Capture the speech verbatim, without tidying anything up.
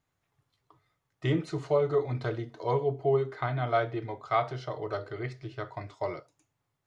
Demzufolge unterliegt Europol keinerlei demokratischer oder gerichtlicher Kontrolle.